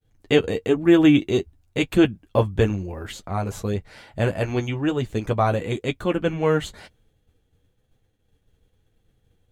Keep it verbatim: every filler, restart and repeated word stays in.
it it really it it could have been worse, honestly. And and when you really think about it, it, it could have been worse.